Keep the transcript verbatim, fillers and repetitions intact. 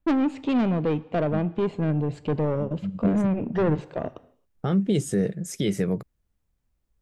好きなので言ったらワンピースなんですけど、そこら辺どうですか？ワンピース好きですよ、僕。